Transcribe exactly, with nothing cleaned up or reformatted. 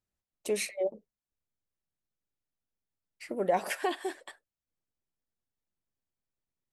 就是是不是聊过？